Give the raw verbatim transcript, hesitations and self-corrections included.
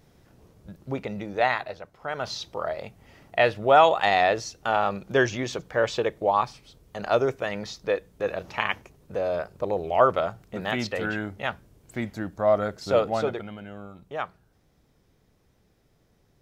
we can do that as a premise spray, as well as um, there's use of parasitic wasps and other things that, that attack the, the little larva in that feed stage. Through, yeah. Feed through products so, that wind so up in the manure. Yeah.